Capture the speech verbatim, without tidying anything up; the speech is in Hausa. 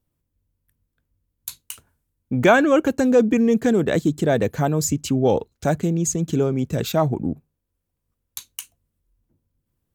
Ganuwar katangar birnin Kano da ake kira da Kano City Wall ta kai nisan kilomita sha huɗu.